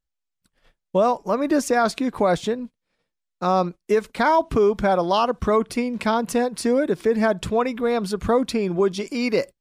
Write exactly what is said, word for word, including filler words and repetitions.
Well, let me just ask you a question. Um, if cow poop had a lot of protein content to it, if it had twenty grams of protein, would you eat it?